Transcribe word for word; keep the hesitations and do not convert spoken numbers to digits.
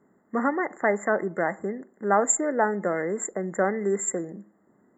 Muhammad Faishal Ibrahim, Lau Siew Lang Doris and John Le Sheng.